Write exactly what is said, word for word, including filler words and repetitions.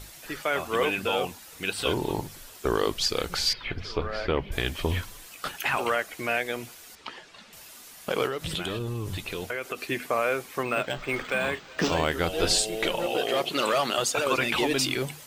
T five oh, rope, though. Oh, the rope sucks. It's like so painful. Ow. Wrecked Magnum. Like the rope to kill. I got the T five from that okay. pink bag. Oh, I got the skull. That dropped in the realm. I said I was gonna give it to you.